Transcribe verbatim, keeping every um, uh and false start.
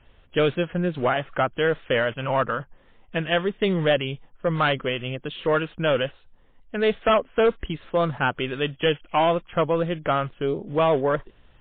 Joseph and his wife got their affairs in order, and everything ready for migrating at the shortest notice, and they felt so peaceful and happy that they judged all the trouble they had gone through well worth it.